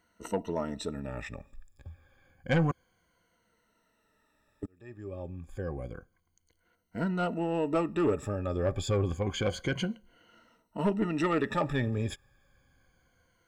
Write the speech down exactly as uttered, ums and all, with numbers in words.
Folk Alliance International. And with their debut album, Fairweather. And that will about do it for another episode of the Folk Chef's Kitchen. I hope you've enjoyed accompanying me